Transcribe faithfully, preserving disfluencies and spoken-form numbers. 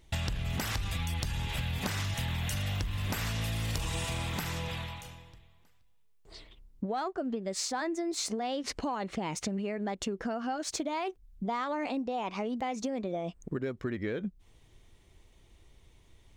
Welcome to the Sons and Slaves podcast. I'm here with my two co-hosts today, Valor and Dad. How are you guys doing today? We're doing pretty good.